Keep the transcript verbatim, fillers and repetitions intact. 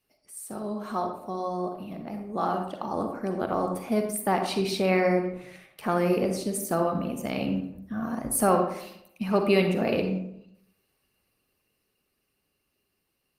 So helpful, and I loved all of her little tips that she shared. Kelly is just so amazing. Uh, so I hope you enjoyed.